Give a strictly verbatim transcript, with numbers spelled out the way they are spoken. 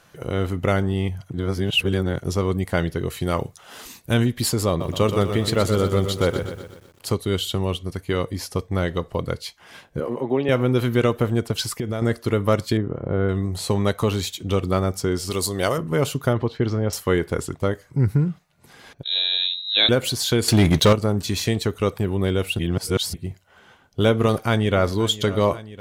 wybrani zawodnikami tego finału. M V P sezonu. Jordan pięć razy, LeBron cztery. Co tu jeszcze można takiego istotnego podać? Ogólnie ja będę wybierał pewnie te wszystkie dane, które bardziej um, są na korzyść Jordana, co jest zrozumiałe, bo ja szukałem potwierdzenia swojej tezy, tak? Mhm. Lepszy strzelec ligi. Jordan dziesięciokrotnie był najlepszym strzelcem ligi. LeBron ani razu, z czego